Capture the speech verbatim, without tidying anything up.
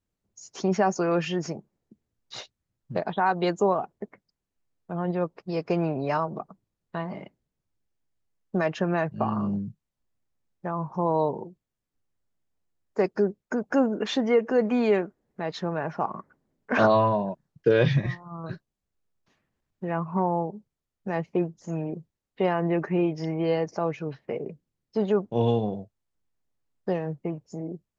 停下所有事情，对，啥也别做了，然后就也跟你一样吧，哎，买车买房，嗯然后在各各各世界各地买车买房，哦，对，嗯，然后买飞机，这样就可以直接到处飞，这就哦，私人飞机。